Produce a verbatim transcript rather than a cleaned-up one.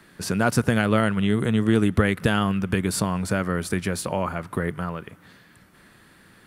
And that's the thing I learned when you, when you really break down the biggest songs ever, is they just all have great melody.